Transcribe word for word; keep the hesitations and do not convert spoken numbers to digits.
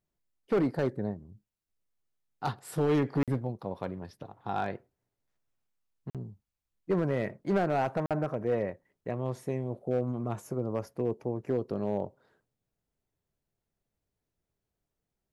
距離書いてないの？あ、そういうクイズ本かわかりました。はい。うん。でもね、今の頭の中で山手線をこうまっすぐ伸ばすと東京都の